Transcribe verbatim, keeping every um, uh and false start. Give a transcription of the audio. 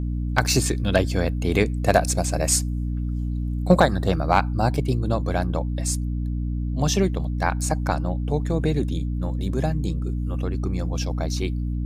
アクシスの代表をやっている多田翼です。今回のテーマはマーケティングのブランドです。面白いと思ったサッカーの東京ヴェルディのリブランディングの取り組みをご紹介し、